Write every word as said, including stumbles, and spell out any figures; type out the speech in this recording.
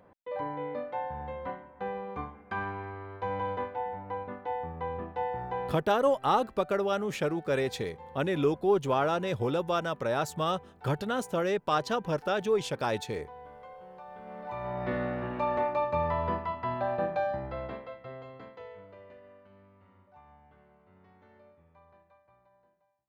ખટારો આગ પકડવાનું શરૂ કરે છે અને લોકો જ્વાળાને હોલવવાના પ્રયાસમાં ઘટનાસ્થળે પાછા ફરતા જોઈ શકાય છે.